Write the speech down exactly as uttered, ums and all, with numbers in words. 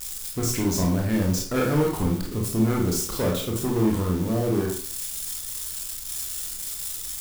Blisters on the hands are eloquent of the nervous clutch of the wavering rider.